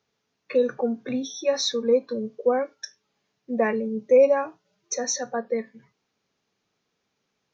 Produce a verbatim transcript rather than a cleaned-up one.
Ch'el cumplischa sulet in quart da l'intera chassa paterna.